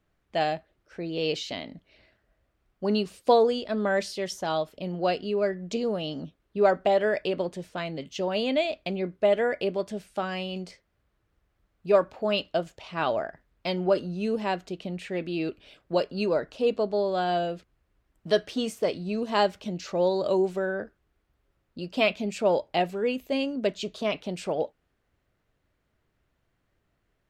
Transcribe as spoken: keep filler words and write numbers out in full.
the creation. When you fully immerse yourself in what you are doing, you are better able to find the joy in it, and you're better able to find your point of power and what you have to contribute, what you are capable of, the piece that you have control over. You can't control everything, but you can't control